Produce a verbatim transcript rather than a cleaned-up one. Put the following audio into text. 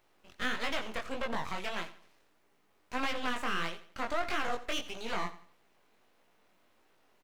อ่ะแล้วเดี๋ยวมึงจะขึ้นไปบอกเขายังไงทำไมมึงมาสายขอโทษค่ะรถติดอย่างนี้เหรอ